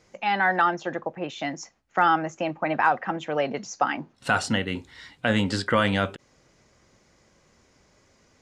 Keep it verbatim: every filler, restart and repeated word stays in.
and our non-surgical patients from the standpoint of outcomes related to spine. Fascinating. I think just growing up